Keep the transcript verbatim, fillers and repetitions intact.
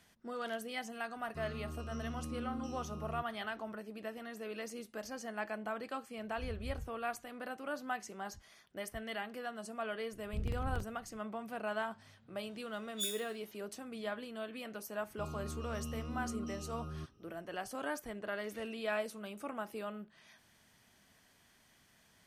Muy buenos días. En la comarca del Bierzo tendremos cielo nuboso por la mañana con precipitaciones débiles y dispersas en la Cantábrica Occidental y el Bierzo. Las temperaturas máximas descenderán quedándose en valores de veintidós grados de máxima en Ponferrada, veintiuno en Membibreo, dieciocho en Villablino. El viento será flojo del suroeste, más intenso durante las horas centrales del día. Es una información